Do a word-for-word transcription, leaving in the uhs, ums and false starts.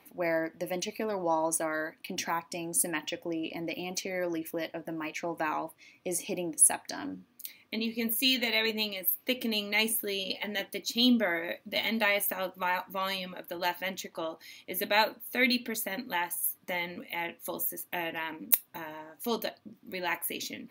where the ventricular walls are contracting symmetrically and the anterior leaflet of the mitral valve is hitting the septum. And you can see that everything is thickening nicely and that the chamber, the end diastolic volume of the left ventricle, is about thirty percent less than at full, at, um, uh, full relaxation.